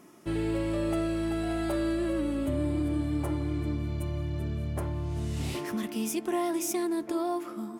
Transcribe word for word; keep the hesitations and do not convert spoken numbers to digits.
Хмарки зібралися надовго,